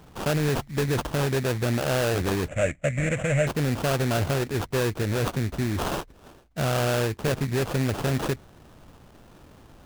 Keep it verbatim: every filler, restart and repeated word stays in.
Funniest, biggest, hearted of them all. A beautiful husband and father, my heart is broken. Rest in peace. Uh, Kathy Griffin, the friendship